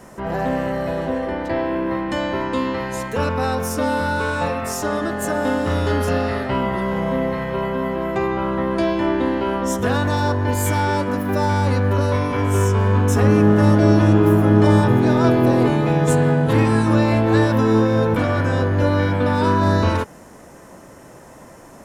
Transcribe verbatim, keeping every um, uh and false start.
Step outside, summertime's in bloom. Stand up beside the fireplace, take that look from off your face. You ain't ever gonna burn my